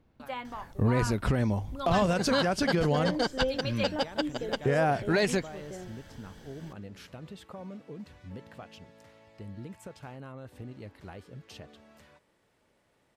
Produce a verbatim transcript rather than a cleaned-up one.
แจนบอก Razor Cremel. Oh, that's a that's a good one. Yeah, Razor. Nach oben an den Stammtisch kommen und mitquatschen. Den Link zur Teilnahme findet ihr gleich im Chat.